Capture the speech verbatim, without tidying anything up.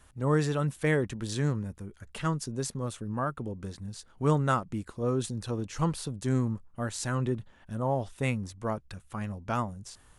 Nor is it unfair to presume that the accounts of this most remarkable business will not be closed until the trumps of doom are sounded and all things brought to final balance.